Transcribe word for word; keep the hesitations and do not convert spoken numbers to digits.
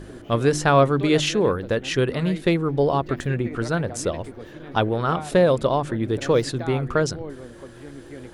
Of this, however, be assured that should any favorable opportunity present itself, I will not fail to offer you the choice of being present.